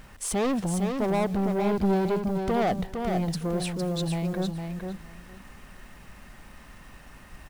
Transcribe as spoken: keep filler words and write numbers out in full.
Save them, Save they'll all be radiated and dead, Brienne's voice rose in anger.